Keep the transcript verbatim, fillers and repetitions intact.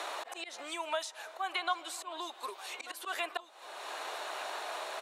nenhumas quando em nome do seu lucro e da sua rentabilidade